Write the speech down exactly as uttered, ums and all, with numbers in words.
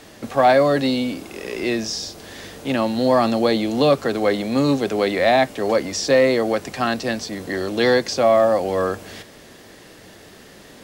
The priority is, you know, more on the way you look or the way you move or the way you act or what you say or what the contents of your lyrics are, or